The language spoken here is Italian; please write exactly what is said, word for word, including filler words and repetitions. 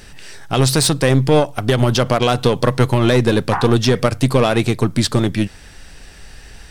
Allo stesso tempo abbiamo già parlato proprio con lei delle patologie particolari che colpiscono i più